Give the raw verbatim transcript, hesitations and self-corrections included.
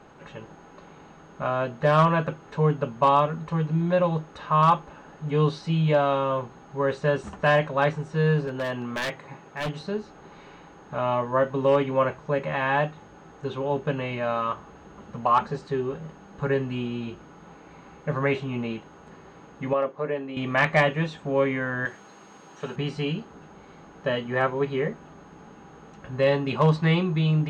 Uh, down at the toward the bottom, toward the middle top, you'll see uh, where it says static licenses and then M A C addresses. Uh, right below it, you want to click Add. This will open a uh, the boxes to put in the information you need. You want to put in the M A C address for your for the P C that you have over here. And then the host name being